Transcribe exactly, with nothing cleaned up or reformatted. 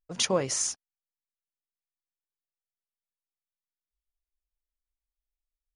of choice.